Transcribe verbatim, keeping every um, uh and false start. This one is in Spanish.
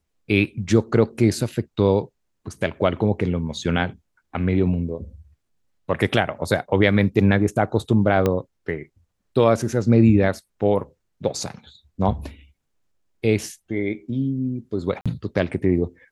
Eh, yo creo que eso afectó, pues tal cual como que en lo emocional a medio mundo, porque claro, o sea, obviamente nadie está acostumbrado de todas esas medidas por dos años, ¿no? Este, y pues bueno, total, ¿qué te digo?